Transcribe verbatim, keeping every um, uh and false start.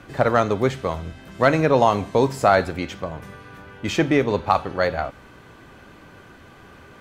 cut around the wishbone, running it along both sides of each bone. You should be able to pop it right out.